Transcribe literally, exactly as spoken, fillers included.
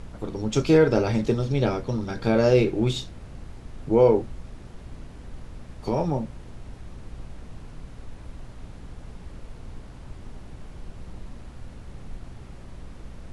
Me acuerdo mucho que de verdad la gente nos miraba con una cara de, uy, wow, ¿cómo?